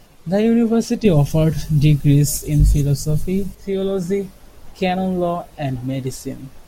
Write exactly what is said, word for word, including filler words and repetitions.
The university offered degrees in philosophy, theology, canon law, and medicine.